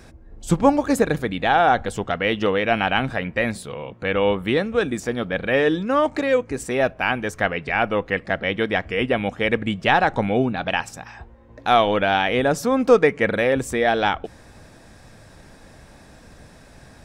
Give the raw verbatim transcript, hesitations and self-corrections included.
Supongo que se referirá a que su cabello era naranja intenso, pero viendo el diseño de Rel, no creo que sea tan descabellado que el cabello de aquella mujer brillara como una brasa. Ahora, el asunto de que Rel sea la